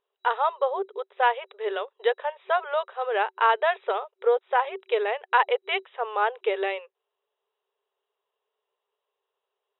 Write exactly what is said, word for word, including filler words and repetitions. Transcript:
आ हम बहुत उत्साहित भेलहुँ जखन सब लोक हमरा आदरसँ प्रोत्साहित केलनि आ एतेक सम्मान केलनि।